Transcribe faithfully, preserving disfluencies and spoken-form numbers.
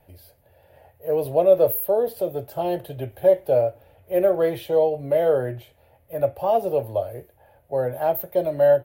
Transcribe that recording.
It was one of the first of the time to depict a interracial marriage in a positive light, where an African American